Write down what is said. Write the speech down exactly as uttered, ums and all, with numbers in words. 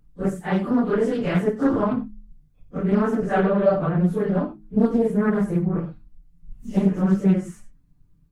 pues ahí como tú eres el que hace todo, porque no vas a empezar luego a pagar un sueldo, no tienes nada seguro. Entonces,